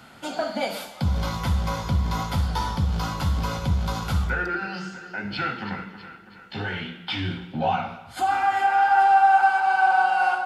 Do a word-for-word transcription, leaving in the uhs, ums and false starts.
Think of this. Ladies and gentlemen, three, two, one, fire!